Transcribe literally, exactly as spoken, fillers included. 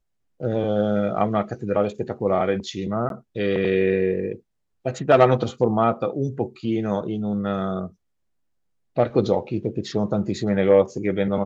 eh, ha una cattedrale spettacolare in cima e la città l'hanno trasformata un pochino in un eh, parco giochi perché ci sono tantissimi negozi che vendono